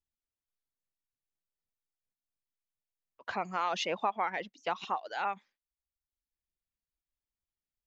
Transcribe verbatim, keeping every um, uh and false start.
我看看啊，谁画画还是比较好的啊？